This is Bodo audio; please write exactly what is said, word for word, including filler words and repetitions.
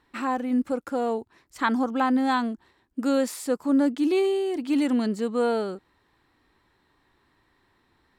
दाहार रिनफोरखौ सानहरब्लानो आं गोसोखौनो गिलिर गिलिर मोनजोबो।